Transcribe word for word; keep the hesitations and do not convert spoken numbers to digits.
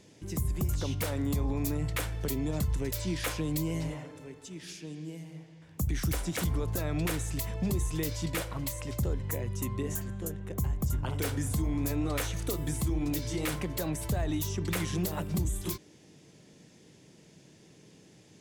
В компании луны при мертвой тишине, тишине. Пишу стихи, глотая мысли, мысли о тебе, а мысли только о тебе, только о тебе. А той безумной ночи, в тот безумный день, когда мы стали еще ближе на одну ступень.